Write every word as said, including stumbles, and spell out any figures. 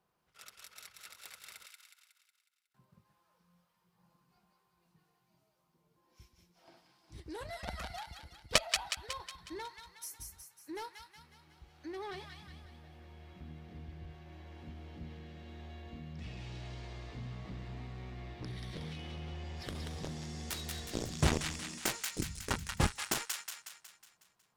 No, no, no, no, no, no, no, eh.